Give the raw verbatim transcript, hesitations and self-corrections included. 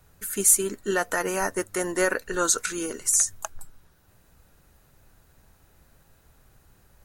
difícil la tarea de tender los rieles.